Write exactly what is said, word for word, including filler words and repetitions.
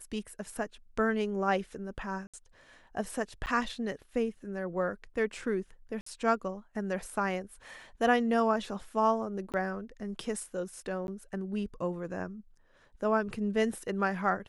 speaks of such burning life in the past, of such passionate faith in their work, their truth, their struggle, and their science, that I know I shall fall on the ground and kiss those stones and weep over them, though I'm convinced in my heart